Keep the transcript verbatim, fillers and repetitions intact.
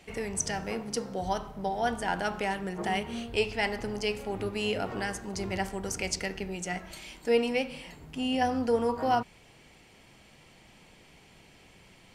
तो इंस्टा पे मुझे बहुत बहुत ज़्यादा प्यार मिलता है। एक फ़ैन ने तो मुझे एक फ़ोटो भी अपना मुझे मेरा फ़ोटो स्केच करके भेजा है। तो एनीवे कि हम दोनों को आप